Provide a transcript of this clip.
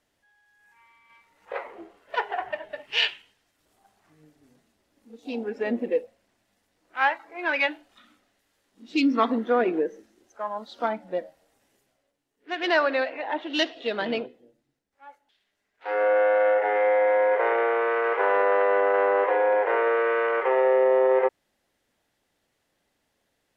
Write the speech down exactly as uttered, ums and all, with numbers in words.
The machine resented it. Alright, hang on again. The machine's not enjoying this. It's gone on strike a bit. Let me know when you're... I should lift Jim, I think.